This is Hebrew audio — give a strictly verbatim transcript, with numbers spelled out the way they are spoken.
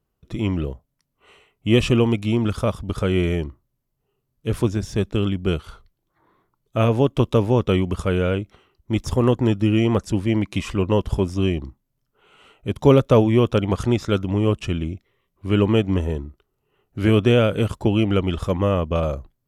מתאים לו. יש שלא מגיעים לכך בחייהם. איפה זה סתר ליבך? אהבות תותבות היו בחיי, ניצחונות נדירים עצובים מכישלונות חוזרים. את כל הטעויות אני מכניס לדמויות שלי ולומד מהן, ויודע איך קוראים למלחמה הבאה.